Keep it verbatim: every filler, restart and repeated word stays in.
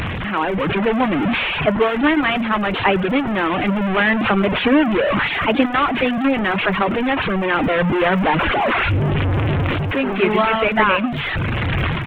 how I work as a woman. It blows my mind how much I didn't know and have learned from the two of you. I cannot thank you enough for helping us women out there be our best self. Thank you. Did you say the name?